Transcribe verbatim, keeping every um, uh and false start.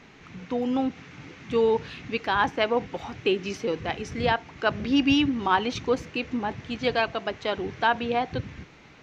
दोनों जो विकास है वो बहुत तेज़ी से होता है। इसलिए आप कभी भी मालिश को स्किप मत कीजिए। अगर आपका बच्चा रोता भी है तो